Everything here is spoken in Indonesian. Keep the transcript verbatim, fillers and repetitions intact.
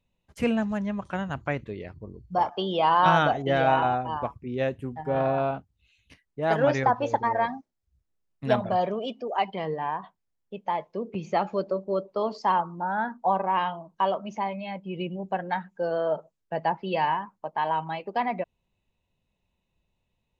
Kecil namanya makanan apa itu ya? Aku lupa. Bakpia, Ah ya, bakpia. bakpia juga. Nah, Ya terus tapi Malioboro. sekarang yang Kenapa? baru itu adalah kita tuh bisa foto-foto sama orang. Kalau misalnya dirimu pernah ke Batavia, kota lama itu kan ada